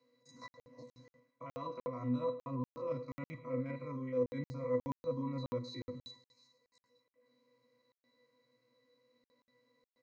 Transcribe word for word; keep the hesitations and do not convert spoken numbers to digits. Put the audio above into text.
Per altra banda, el vot electrònic permet reduir el temps de recompte d'unes eleccions.